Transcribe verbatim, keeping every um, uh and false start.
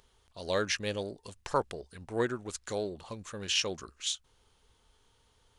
A large mantle of purple embroidered with gold hung from his shoulders.